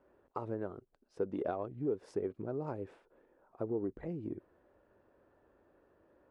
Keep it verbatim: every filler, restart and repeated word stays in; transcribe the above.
"Avenant," said the Owl, "you have saved my life. I will repay you."